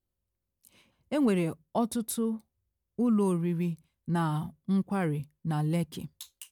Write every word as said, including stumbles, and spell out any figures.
E nwere ọtụtụ ụlọ oriri na nkwari na Lekki.